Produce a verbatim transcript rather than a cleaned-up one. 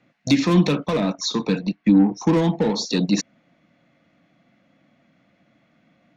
Di fronte al palazzo, per di più, furono posti a distanza